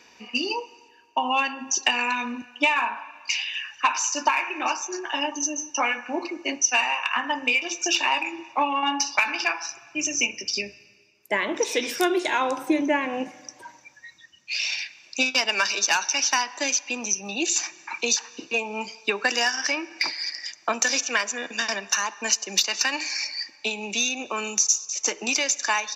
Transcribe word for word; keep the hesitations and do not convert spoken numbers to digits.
Wien und ähm, ja, habe es total genossen, äh, dieses tolle Buch mit den zwei anderen Mädels zu schreiben und freue mich auf dieses Interview. Dankeschön, ich freue mich auch. Vielen Dank. Ja, dann mache ich auch gleich weiter. Ich bin die Denise. Ich bin Yogalehrerin, unterrichte gemeinsam mit meinem Partner, dem Stefan, in Wien und Niederösterreich